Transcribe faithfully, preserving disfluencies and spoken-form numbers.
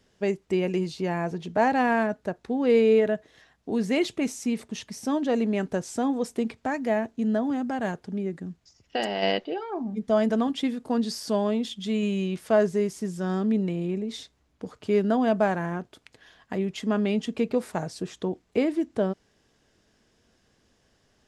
vai ter alergia à asa de barata, poeira. Os específicos que são de alimentação, você tem que pagar e não é barato, amiga. Sério? Então, ainda não tive condições de fazer esse exame neles, porque não é barato. Aí, ultimamente, o que que eu faço? Eu estou evitando